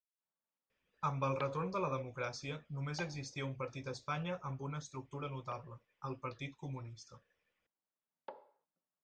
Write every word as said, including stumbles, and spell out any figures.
Amb el retorn de la democràcia, només existia un partit a Espanya amb una estructura notable: el Partit Comunista.